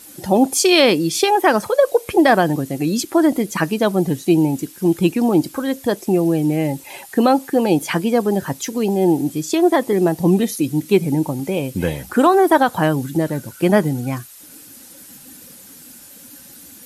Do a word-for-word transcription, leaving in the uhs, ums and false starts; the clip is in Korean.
덩치의 이 시행사가 손에 꼽힌다라는 거잖아요. 그러니까 이십 퍼센트 자기 자본 될 수 있는 이제 그 대규모 이제 프로젝트 같은 경우에는 그만큼의 자기 자본을 갖추고 있는 이제 시행사들만 덤빌 수 있게 되는 건데 네. 그런 회사가 과연 우리나라에 몇 개나 되느냐?